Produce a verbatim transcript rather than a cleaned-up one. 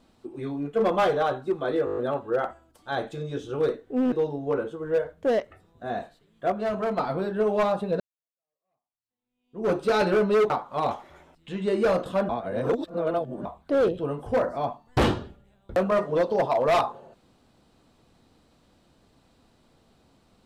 有有这么卖的，你就买这种凉服，哎，经济实惠，嗯，都多了，是不是？对，哎，咱们凉服买回来之后啊，先给它，如果家里边没有啊，直接让摊啊，人都那那骨头，对，做成块儿啊，两边骨头剁好了。